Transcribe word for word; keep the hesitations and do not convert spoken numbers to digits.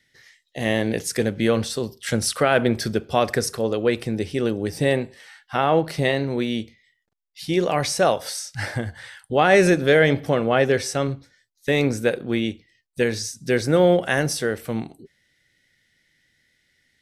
and it's going to be also transcribed into the podcast called Awaken the Healer Within. How can we heal ourselves? Why is it very important? Why there's some things that we, there's, there's no answer from